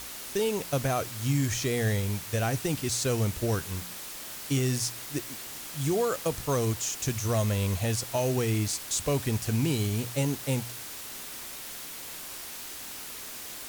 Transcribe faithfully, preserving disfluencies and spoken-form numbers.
thing about you sharing that I think is so important is that your approach to drumming has always spoken to me, and and